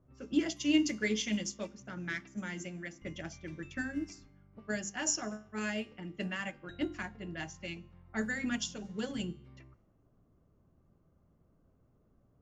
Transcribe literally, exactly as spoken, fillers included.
So E S G integration is focused on maximizing risk-adjusted returns, whereas S R I and thematic or impact investing are very much so willing